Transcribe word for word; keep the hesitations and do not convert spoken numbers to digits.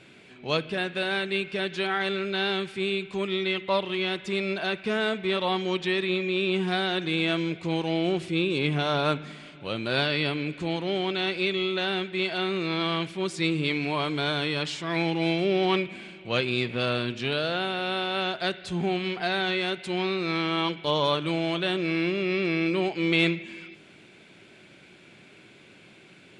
وكذلك جعلنا في كل قرية أكابر مجرميها ليمكروا فيها وما يمكرون إلا بأنفسهم وما يشعرون وإذا جاءتهم آية قالوا لن نؤمن